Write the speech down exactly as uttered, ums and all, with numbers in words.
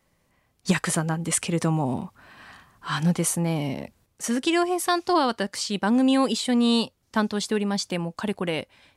ヤクザなんですけれども、あのですね、鈴木亮平さんとは私番組を一緒に担当しておりまして、もうかれこれ